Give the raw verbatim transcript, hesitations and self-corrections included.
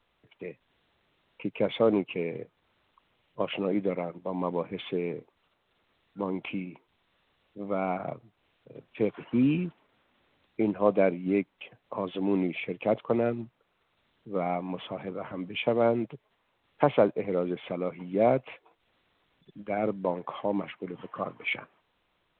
که کسانی که آشنایی دارن با مباحث بانکی و فقهی اینها در یک آزمونی شرکت کنند و مصاحبه هم بشوند. پس از احراز صلاحیت در بانک ها مشغول به کار بشن.